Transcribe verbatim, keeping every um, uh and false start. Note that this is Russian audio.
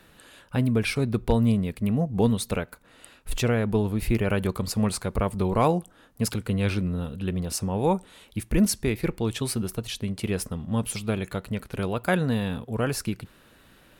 а небольшое дополнение к нему – бонус-трек. Вчера я был в эфире радио «Комсомольская правда. Урал», несколько неожиданно для меня самого, и в принципе эфир получился достаточно интересным. Мы обсуждали, как некоторые локальные уральские